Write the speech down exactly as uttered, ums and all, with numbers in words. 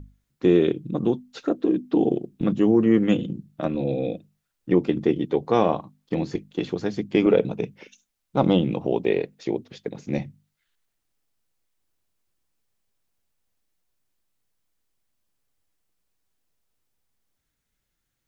で、まあ、どっちかというと、まあ、上流メイン、あの、要件定義とか、基本設計、詳細設計ぐらいまでがメインの方で仕事してますね。